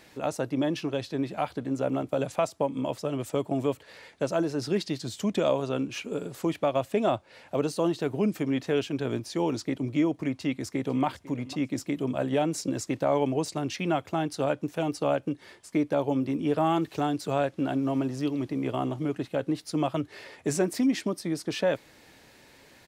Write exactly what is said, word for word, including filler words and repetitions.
Assad die Menschenrechte nicht achtet in seinem Land, weil er Fassbomben auf seine Bevölkerung wirft. Das alles ist richtig, das tut er auch, ist ein äh, furchtbarer Finger. Aber das ist doch nicht der Grund für militärische Intervention. Es geht um Geopolitik, es geht um Machtpolitik, es geht um Allianzen, es geht darum, Russland, China klein zu halten, fernzuhalten. Es geht darum, den Iran klein zu halten, eine Normalisierung mit dem Iran nach Möglichkeit nicht zu machen. Es ist ein ziemlich schmutziges Geschäft.